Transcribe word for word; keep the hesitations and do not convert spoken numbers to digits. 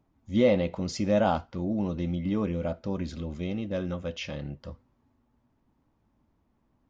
Viene considerato uno dei migliori oratori sloveni del Novecento.